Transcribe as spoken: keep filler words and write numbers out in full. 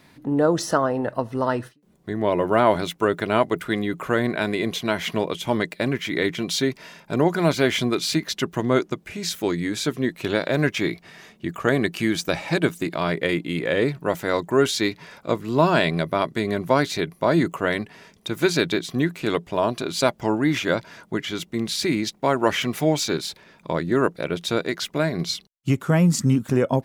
No sign of life. Meanwhile, a row has broken out between Ukraine and the International Atomic Energy Agency, an organization that seeks to promote the peaceful use of nuclear energy. Ukraine accused the head of the I A E A, Rafael Grossi, of lying about being invited by Ukraine to visit its nuclear plant at Zaporizhzhia, which has been seized by Russian forces. Our Europe editor explains. Ukraine's nuclear op-